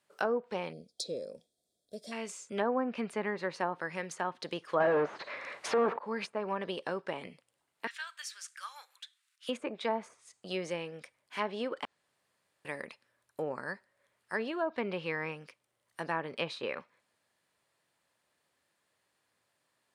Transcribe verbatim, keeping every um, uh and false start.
open to, because no one considers herself or himself to be closed, so of course they want to be open. I felt this was gold. He suggests using, have you ever, or are you open to hearing about an issue?